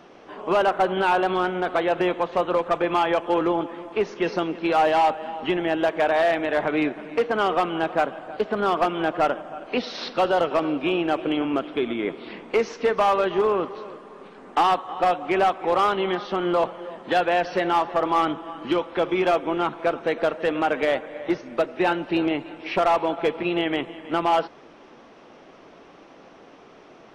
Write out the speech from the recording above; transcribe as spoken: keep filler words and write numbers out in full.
वलक़द नअलमु अन्नका यदीक़ु सदरुका बिमा यक़ूलून। इस किस्म की आयात जिनमें अल्लाह कह रहा है मेरे हबीब इतना गम न कर, इतना गम न कर, इस कदर गमगीन अपनी उम्मत के लिए। इसके बावजूद आपका गिला कुरान ही में सुन लो, जब ऐसे नाफरमान जो कबीरा गुनाह करते करते मर गए इस बदयांती में, शराबों के पीने में, नमाज